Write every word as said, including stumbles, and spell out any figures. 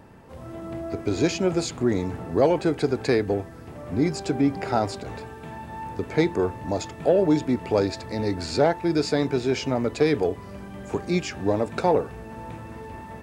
The position of the screen relative to the table needs to be constant. The paper must always be placed in exactly the same position on the table for each run of color.